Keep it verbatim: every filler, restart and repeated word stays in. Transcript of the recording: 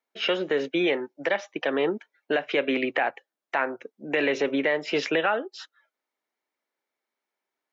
Això es desvien dràsticament la fiabilitat tant de les evidències legals